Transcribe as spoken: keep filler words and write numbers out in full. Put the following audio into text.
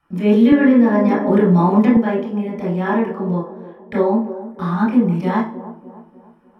വെല്ലുവിളി നിറഞ്ഞ ഒരു മൗണ്ടൻ ബൈക്കിങ്ങിന് തയ്യാറെടുക്കുമ്പോൾ ടോം ആകെ നിരാ